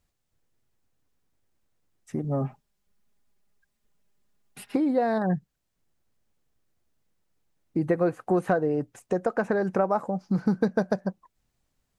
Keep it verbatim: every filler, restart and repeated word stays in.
Sí, no. Sí, ya. Y tengo excusa de, "Pues, te toca hacer el trabajo".